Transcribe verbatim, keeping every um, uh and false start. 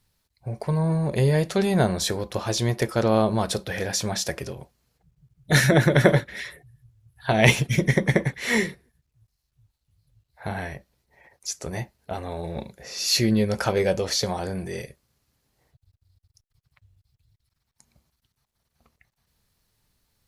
この エーアイ トレーナーの仕事を始めてからは、まあちょっと減らしましたけど。はい。はい。ちょっとね、あの、収入の壁がどうしてもあるんで、